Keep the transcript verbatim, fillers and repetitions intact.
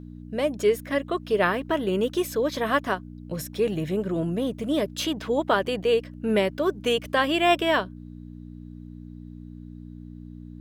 मैं जिस घर को किराए पर लेने की सोच रहा था, उसके लिविंग रूम में इतनी अच्छी धूप आती देख मैं तो देखता ही रह गया।